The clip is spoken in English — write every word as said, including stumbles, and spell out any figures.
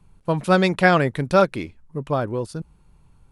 "From Fleming County, Kentucky," replied Wilson.